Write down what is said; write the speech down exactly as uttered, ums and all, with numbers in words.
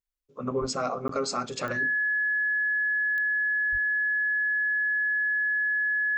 অন্য কোনো সা- অন্য কারো সাহায্য ছাড়াই।